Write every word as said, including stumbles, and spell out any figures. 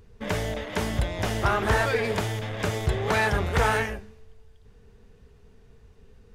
I'm happy when I'm crying.